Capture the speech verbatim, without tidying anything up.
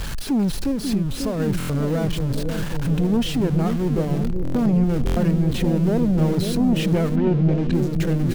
Sue still seemed sorry for her rashness, and he wished she had not rebelled, telling him at parting that she would let him know as soon as she got readmitted to the training